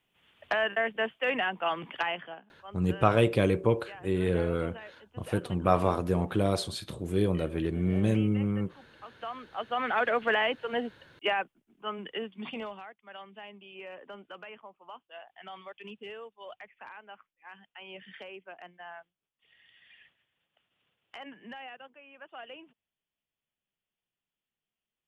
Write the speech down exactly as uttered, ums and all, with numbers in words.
uh, daar, daar steun aan kan krijgen. Want, on est pareil qu'à l'époque ja, et euh, en fait on bavardait en classe, on s'est trouvés, on avait les mêmes... Als dan, als dan een ouder overlijdt, dan is het, ja, dan is het misschien heel hard, maar dan, zijn die, uh, dan, dan ben je gewoon volwassen. En dan wordt er niet heel veel extra aandacht ja, aan je gegeven. En, uh, en nou ja, dan kun je je best wel alleen